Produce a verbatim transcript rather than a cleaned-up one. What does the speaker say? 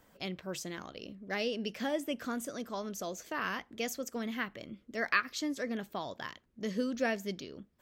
and personality, right? And because they constantly call themselves fat, guess what's going to happen? Their actions are going to follow that. The who drives the do.